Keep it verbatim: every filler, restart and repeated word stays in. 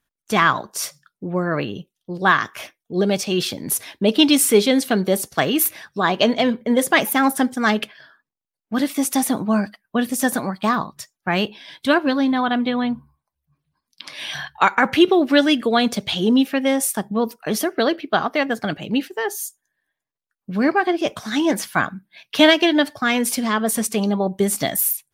doubt, worry, lack, limitations, making decisions from this place, like, and, and, and this might sound something like, what if this doesn't work? What if this doesn't work out, right? Do I really know what I'm doing? Are, are people really going to pay me for this? Like, well, is there really people out there that's going to pay me for this? Where am I going to get clients from? Can I get enough clients to have a sustainable business?